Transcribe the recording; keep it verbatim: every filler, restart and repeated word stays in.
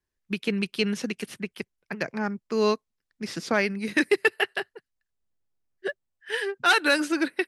bikin-bikin sedikit-sedikit agak ngantuk, disesuaiin gitu. Ah, langsung